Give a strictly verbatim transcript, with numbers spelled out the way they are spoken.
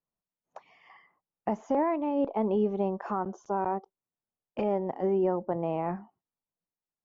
A serenade and evening concert in the open air.